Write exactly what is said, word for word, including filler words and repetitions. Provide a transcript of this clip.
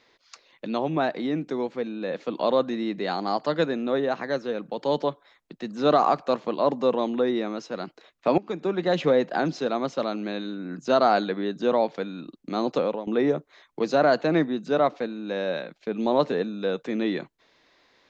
ان هم ينتجوا في ال... في الاراضي دي دي يعني اعتقد ان هي حاجه زي البطاطا بتتزرع اكتر في الارض الرمليه مثلا. فممكن تقول لي كده شويه امثله مثلا من الزرع اللي بيتزرعوا في المناطق الرمليه، وزرع تاني بيتزرع في ال... في المناطق الطينيه.